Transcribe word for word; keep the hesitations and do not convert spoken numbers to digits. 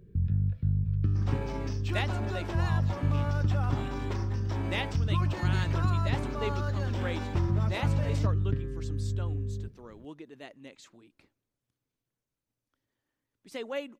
That's when they flop. That's when they grind their teeth. That's when they become enraged. That's when they start looking for some stones to throw. We'll get to that next week. You say, Wade,